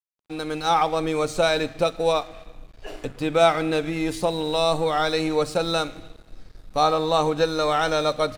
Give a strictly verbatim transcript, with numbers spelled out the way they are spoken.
أن من أعظم وسائل التقوى اتباع النبي صلى الله عليه وسلم. قال الله جل وعلا: لقد